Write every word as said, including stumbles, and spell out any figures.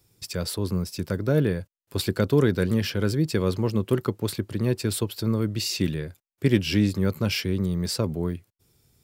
осознанности и так далее, после которой дальнейшее развитие возможно только после принятия собственного бессилия перед жизнью, отношениями, собой.